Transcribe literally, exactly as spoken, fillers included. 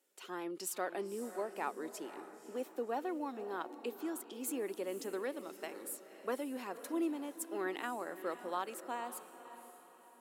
Time to start a new workout routine. With the weather warming up, it feels easier to get into the rhythm of things. Whether you have twenty minutes or an hour for a Pilates class,